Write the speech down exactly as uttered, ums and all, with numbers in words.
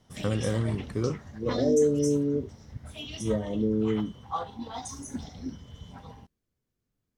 افلام الانمي وكده. يعني يعني